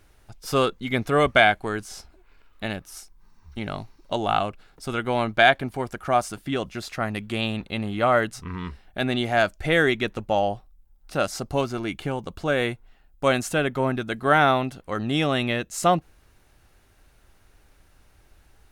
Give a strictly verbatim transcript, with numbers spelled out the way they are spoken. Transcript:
So you can throw it backwards, and it's, you know, allowed. So they're going back and forth across the field just trying to gain any yards. Mm-hmm. And then you have Perry get the ball to supposedly kill the play, but instead of going to the ground or kneeling it, some